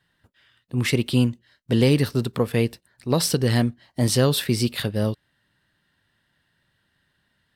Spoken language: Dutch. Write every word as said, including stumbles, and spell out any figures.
De mushrikeen beledigden de profeet, lasterden hem en zelfs fysiek geweld.